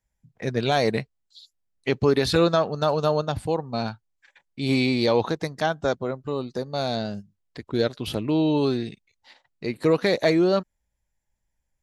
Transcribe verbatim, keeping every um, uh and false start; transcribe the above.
en el aire, eh, podría ser una, una, una buena forma. Y a vos que te encanta, por ejemplo, el tema de cuidar tu salud, y- eh, creo que ayuda